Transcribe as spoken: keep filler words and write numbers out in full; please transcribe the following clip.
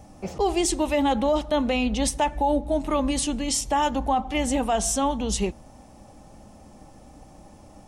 O vice-governador também destacou o compromisso do Estado com a preservação dos recursos